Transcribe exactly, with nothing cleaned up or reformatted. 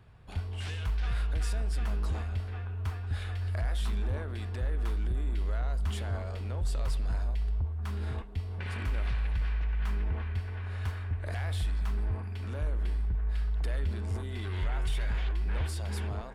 Like Saints in my club. Ashley, Larry, David, Lee, Rothschild, no sauce my help. You know. Ashley, Larry, David, Lee, Rothschild, no sauce my help.